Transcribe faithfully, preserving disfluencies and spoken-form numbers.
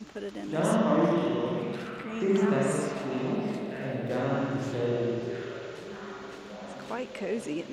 Put it in this John Armstrong thinks that greenhouse. it's clean and John is very It's quite cozy in